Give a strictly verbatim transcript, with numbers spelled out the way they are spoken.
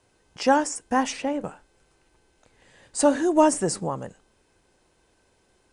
just Bathsheba. So who was this woman?